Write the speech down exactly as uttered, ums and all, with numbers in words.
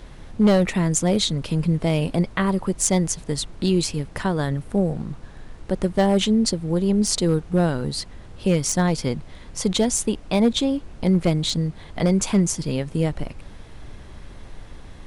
No translation can convey an adequate sense of this beauty of colour and form, but the versions of William Stuart Rose, here cited, suggest the energy, invention, and intensity of the epic.